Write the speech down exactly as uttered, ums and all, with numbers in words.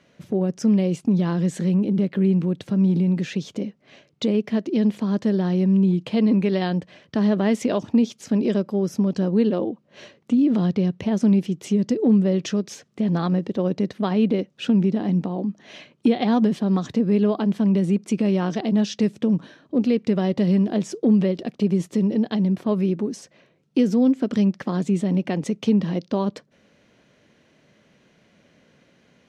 Vor zum nächsten Jahresring in der Greenwood-Familiengeschichte. Jake hat ihren Vater Liam nie kennengelernt, daher weiß sie auch nichts von ihrer Großmutter Willow. Die war der personifizierte Umweltschutz, der Name bedeutet Weide, schon wieder ein Baum. Ihr Erbe vermachte Willow Anfang der siebziger Jahre einer Stiftung und lebte weiterhin als Umweltaktivistin in einem V W-Bus. Ihr Sohn verbringt quasi seine ganze Kindheit dort.